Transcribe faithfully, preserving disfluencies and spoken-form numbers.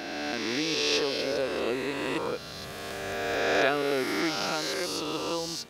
Hundreds of films.